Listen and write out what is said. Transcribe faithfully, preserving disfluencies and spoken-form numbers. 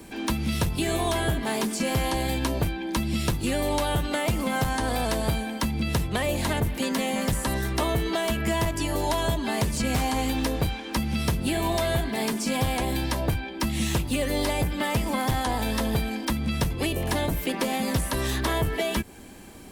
You are my gem, you are my world, my happiness. Oh my God, you are my gem, you are my gem. You light my world with confidence.